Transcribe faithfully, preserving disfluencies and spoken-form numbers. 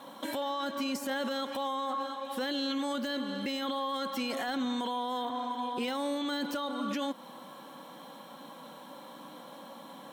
سبقا فالمدبرات أمرا يوم ترجف